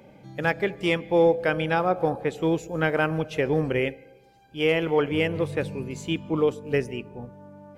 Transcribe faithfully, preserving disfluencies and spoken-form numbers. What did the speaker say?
En aquel tiempo caminaba con Jesús una gran muchedumbre, y él, volviéndose a sus discípulos, les dijo: